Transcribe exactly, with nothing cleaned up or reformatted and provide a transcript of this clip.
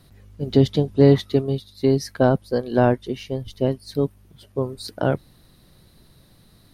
Interesting placed images, cups and large Asian style soup spoons are